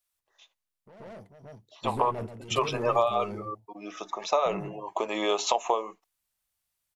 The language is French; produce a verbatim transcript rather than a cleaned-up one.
Si on parle de culture générale, euh, ou de choses comme ça, on connaît euh, cent fois